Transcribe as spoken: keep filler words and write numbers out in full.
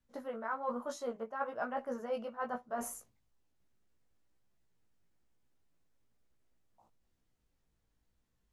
بتفرق معاه، هو بيخش البتاع بيبقى مركز ازاي يجيب هدف بس.